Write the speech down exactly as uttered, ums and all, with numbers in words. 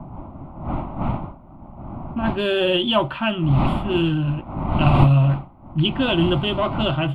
那个要看你是呃一个人的背包客还是